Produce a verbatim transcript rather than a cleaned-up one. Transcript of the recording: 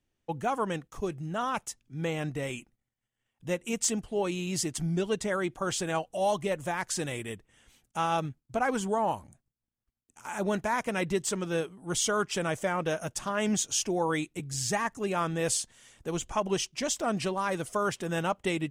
government could not mandate that its employees, its military personnel all get vaccinated. Um, but I was wrong. I went back and I did some of the research, and I found a, a Times story exactly on this that was published just on July the first and then updated